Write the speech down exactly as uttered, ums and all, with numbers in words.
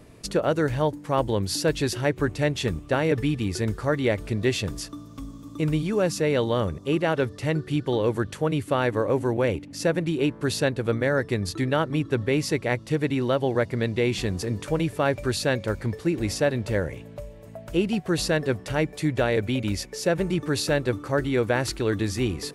to other health problems such as hypertension, diabetes and cardiac conditions. In the U S A alone, eight out of ten people over twenty-five are overweight, seventy-eight percent of Americans do not meet the basic activity level recommendations and twenty-five percent are completely sedentary. eighty percent of type two diabetes, seventy percent of cardiovascular disease,